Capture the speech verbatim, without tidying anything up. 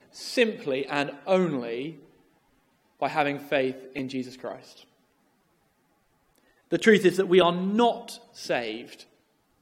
simply and only by having faith in Jesus Christ. The truth is that we are not saved